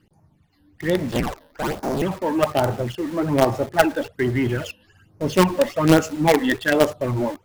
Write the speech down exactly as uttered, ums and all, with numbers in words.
Creiem que no forma part dels seus manuals de plantes prohibides o són persones molt viatjades pel món.